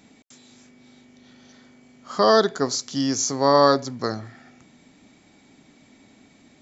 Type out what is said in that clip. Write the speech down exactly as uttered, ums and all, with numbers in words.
харьковские свадьбы